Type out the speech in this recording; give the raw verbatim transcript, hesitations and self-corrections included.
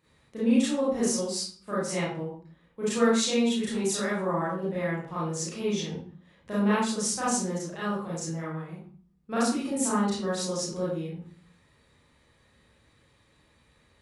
The mutual epistles, for example, which were exchanged between Sir Everard and the Baron upon this occasion, though matchless specimens of eloquence in their way, must be consigned to merciless oblivion.